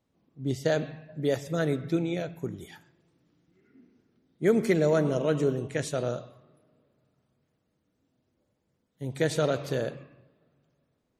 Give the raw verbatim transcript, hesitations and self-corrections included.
بأثمان الدنيا كلها. يمكن لو أن الرجل انكسر انكسرت